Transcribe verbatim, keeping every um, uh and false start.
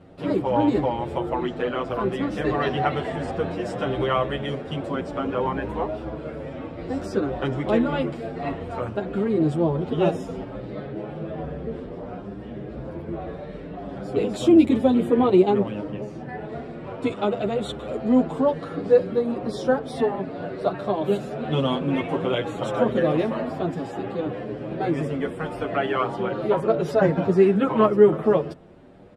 Hey, for, for, for, for retailers around Fantastic. the U K. We already have a few stockists and we are really looking to expand our network. Excellent. And we can, I like sorry. that green as well. Look at yes. that. So extremely good value for money. And oh, yeah, yes. do, are, are those real croc, the, the, the straps, or is that calf? Yes. No, no, no crocodile. It's crocodile, yeah? yeah? Fantastic, yeah. Amazing. Using a French supplier as well. Yeah, I was about to say, because it looked like real croc.